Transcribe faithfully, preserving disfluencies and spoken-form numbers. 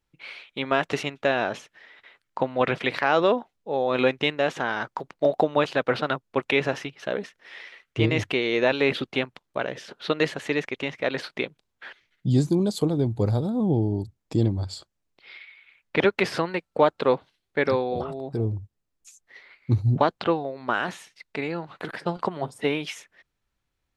y más te sientas como reflejado o lo entiendas a cómo, cómo es la persona, porque es así, ¿sabes? Tienes Sí. que darle su tiempo para eso. Son de esas series que tienes que darle su tiempo. ¿Y es de una sola temporada o tiene más? Creo que son de cuatro, De pero cuatro. Ujú. cuatro o más, creo. Creo que son como seis.